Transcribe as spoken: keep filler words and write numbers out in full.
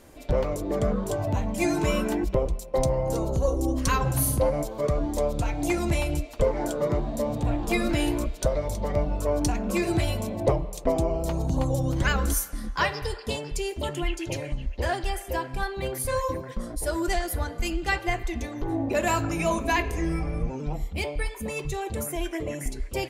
Vacuuming the whole house. Vacuuming, vacuuming, vacuuming the whole house. I'm cooking tea for twenty-two. The guests are coming soon, so there's one thing I've left to do. Get out the old vacuum. It brings me joy to say the least. Take